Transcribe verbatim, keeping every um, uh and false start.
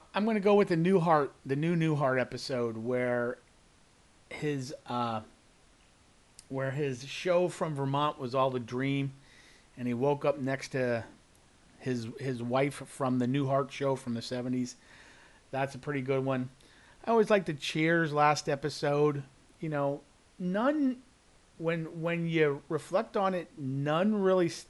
I'm going to go with the Newhart, the new Newhart episode where his uh, where his show from Vermont was all a dream, and he woke up next to his his wife from the Newhart show from the seventies. That's a pretty good one. I always like the Cheers last episode. You know, none when when you reflect on it, none really